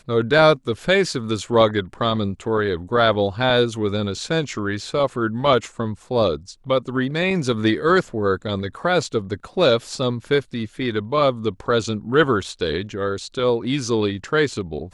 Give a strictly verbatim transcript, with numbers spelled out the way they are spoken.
No doubt the face of this rugged promontory of gravel has within a century suffered much from floods, but the remains of the earthwork on the crest of the cliff some fifty feet above the present river stage are still easily traceable